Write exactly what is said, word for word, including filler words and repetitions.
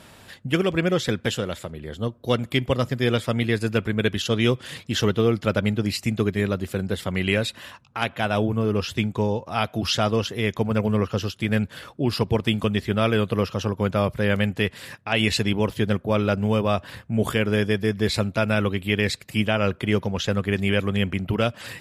Yo creo que lo primero es el peso de las familias, ¿no? ¿Qué importancia tienen las familias desde el primer episodio y sobre todo el tratamiento distinto que tienen las diferentes familias a cada uno de los cinco acusados, eh, como en algunos de los casos tienen un soporte incondicional, en otros de los casos, lo comentaba previamente, hay ese divorcio en el cual la nueva mujer de, de, de Santana lo que quiere es tirar al crío como sea, no quiere ni verlo ni en pintura,